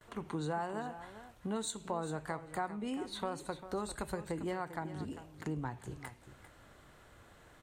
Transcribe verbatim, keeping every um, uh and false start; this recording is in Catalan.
proposada no suposa cap canvi sobre els factors que afectarien el canvi climàtic.